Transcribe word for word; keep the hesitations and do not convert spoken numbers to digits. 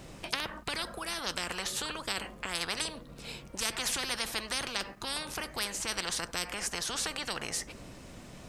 ha procurado darle su lugar a Evelyn, ya que suele defenderla con frecuencia de los ataques de sus seguidores